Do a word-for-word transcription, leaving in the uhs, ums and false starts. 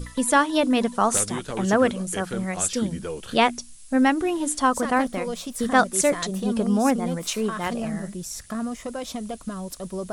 He saw he had made a false step and lowered himself in her esteem. Yet, remembering his talk with Arthur, he felt certain he could more than retrieve that error.